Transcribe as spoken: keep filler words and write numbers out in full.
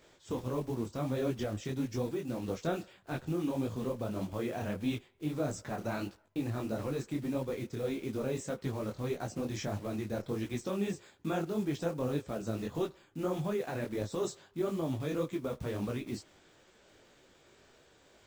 سهراب و رستم و یا جمشید و جاوید نام داشتند، اکنون نام خود را به نام‌های عربی عوض کردند. این هم در حالی است که بنا به اطلاع اداره ثبت حالت‌های اسناد شهروندی در تاجیکستان نیز مردم بیشتر برای فرزند خود نام‌های عربی اساس یا نام‌هایی را که به پیامبر